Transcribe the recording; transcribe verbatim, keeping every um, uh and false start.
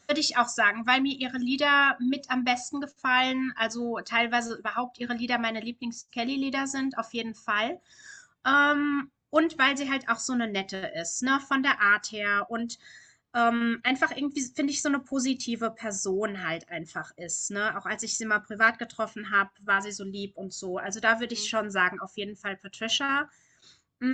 Würde ich auch sagen, weil mir ihre Lieder mit am besten gefallen. Also teilweise überhaupt ihre Lieder meine Lieblings-Kelly-Lieder sind, auf jeden Fall. Ähm, und weil sie halt auch so eine nette ist, ne, von der Art her. Und ähm, einfach irgendwie, finde ich, so eine positive Person halt einfach ist. Ne? Auch als ich sie mal privat getroffen habe, war sie so lieb und so. Also da würde ich schon sagen, auf jeden Fall Patricia.